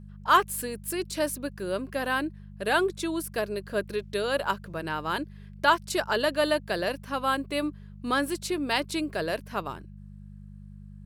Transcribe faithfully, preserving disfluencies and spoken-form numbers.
اَتھ سۭتۍ سۭتۍ چھَس بہٕ کٲم کران رنٛگ چوٗز کرنہٕ خٲطرٕ ٹٲر اکھ بناوان تَتھ چھِ الگ الگ کلر تھاوان تِم منٛزٕ چھِ میچنٛگ کلر تھاوان۔